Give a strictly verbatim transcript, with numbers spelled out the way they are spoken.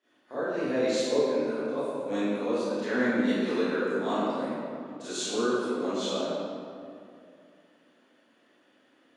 Hardly had he spoken that a puff of wind caused the daring manipulator of the monoplane to swerve to one side.